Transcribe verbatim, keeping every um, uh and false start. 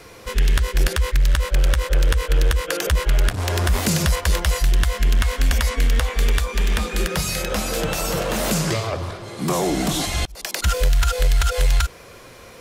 God knows.